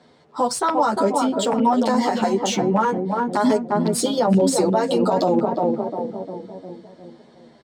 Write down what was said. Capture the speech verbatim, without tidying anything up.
學生話佢知眾安街係喺荃灣，但係唔知有冇小巴經嗰度。